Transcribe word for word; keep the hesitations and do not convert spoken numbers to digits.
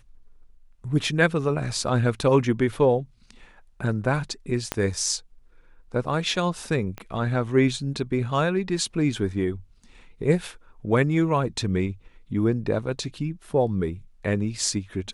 which nevertheless I have told you before, and that is this, that I shall think I have reason to be highly displeased with you, if, when you write to me, you endeavour to keep from me any secret